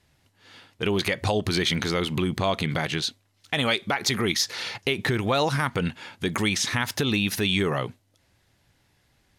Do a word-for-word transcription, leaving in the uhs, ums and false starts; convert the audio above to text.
They'd always get pole position because those blue parking badges. Anyway, back to Greece. It could well happen that Greece have to leave the euro.